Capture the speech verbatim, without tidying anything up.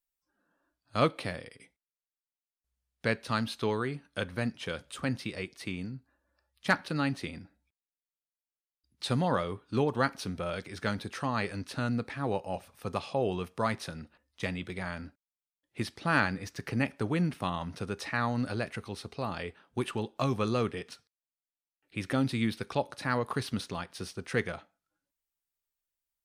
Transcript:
Okay. Bedtime Story Adventure twenty eighteen, Chapter nineteen. Tomorrow, Lord Ratzenberg is going to try and turn the power off for the whole of Brighton, Jenny began. His plan is to connect the wind farm to the town electrical supply, which will overload it. He's going to use the clock tower Christmas lights as the trigger.